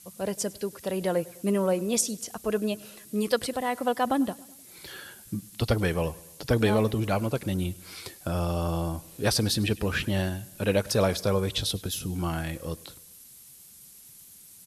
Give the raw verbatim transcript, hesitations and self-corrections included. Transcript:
receptu, který dali minulý měsíc a podobně. Mně to připadá jako velká banda. To tak bývalo. To tak bývalo, no. To už dávno tak není. Uh, já si myslím, že plošně redakce lifestyleových časopisů mají od